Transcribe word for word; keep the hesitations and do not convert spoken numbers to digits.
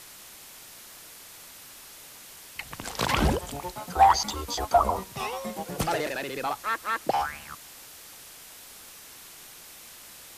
Class teacher bubble.